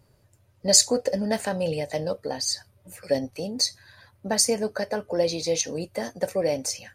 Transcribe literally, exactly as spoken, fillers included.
Nascut en una família de nobles florentins, va ser educat al col·legi jesuïta de Florència.